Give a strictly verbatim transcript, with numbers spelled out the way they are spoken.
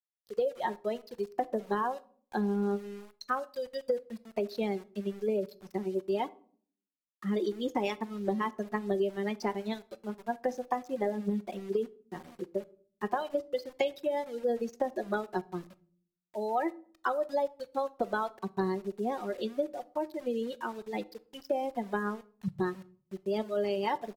Today we are going to discuss about um, how to do the presentation in English, misalnya gitu ya. Hari ini saya akan membahas tentang bagaimana caranya untuk melakukan presentasi dalam bahasa Inggris, misalnya gitu. Atau in this presentation we will discuss about apa, or I would like to talk about apa gitu ya, or in this opportunity I would like to present about apa gitu ya, boleh ya